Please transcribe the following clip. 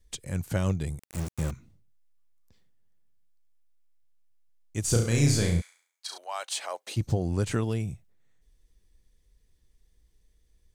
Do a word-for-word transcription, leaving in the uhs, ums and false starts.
and founding in Him. It's amazing to watch how people literally